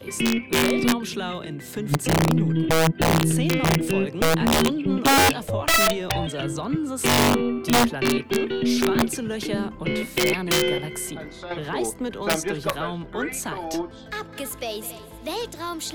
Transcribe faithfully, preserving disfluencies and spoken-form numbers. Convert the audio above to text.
ist Weltraumschlau in fünfzehn Minuten. In zehn neuen Folgen erkunden und erforschen wir unser Sonnensystem, die Planeten, schwarze Löcher und ferne Galaxien. Reist mit uns durch Raum und Zeit. Abgespaced. Weltraumschlau.